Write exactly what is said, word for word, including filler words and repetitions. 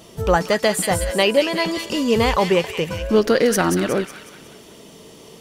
Pletete se, najdeme na nich i jiné objekty. Byl to i záměr